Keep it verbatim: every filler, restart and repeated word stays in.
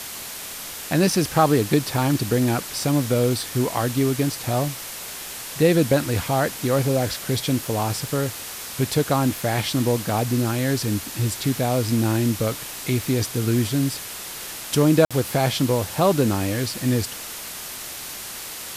And this is probably a good time to bring up some of those who argue against hell. David Bentley Hart, the Orthodox Christian philosopher who took on fashionable God deniers in his two thousand nine book, Atheist Delusions, joined up with fashionable hell deniers in his